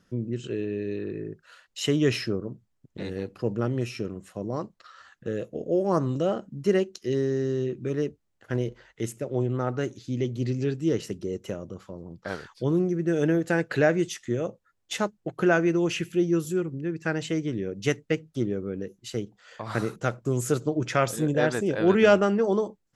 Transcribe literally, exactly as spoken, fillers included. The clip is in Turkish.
bir e, şey yaşıyorum, Hı hı. e, problem yaşıyorum falan. E, o, o anda direkt e, böyle hani eskiden oyunlarda hile girilirdi ya işte G T A'da falan. Evet. Onun gibi de önüme bir tane klavye çıkıyor. Çat o klavyede o şifreyi yazıyorum diyor. Bir tane şey geliyor. Jetpack geliyor böyle şey. Ah, Hani taktığın sırtına uçarsın e- gidersin evet, ya. O evet, evet. rüyadan ne onu